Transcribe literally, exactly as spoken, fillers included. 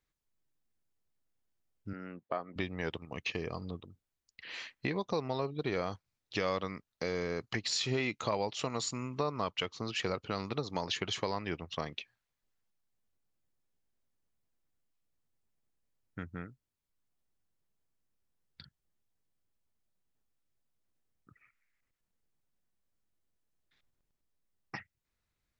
Hmm, ben bilmiyordum. Okey, anladım. İyi bakalım, olabilir ya. Yarın e, peki şey, kahvaltı sonrasında ne yapacaksınız? Bir şeyler planladınız mı? Alışveriş falan diyordun sanki. Hı hı.